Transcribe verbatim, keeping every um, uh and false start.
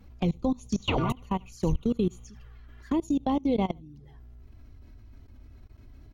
Elle constitue l'attraction touristique principale de la ville.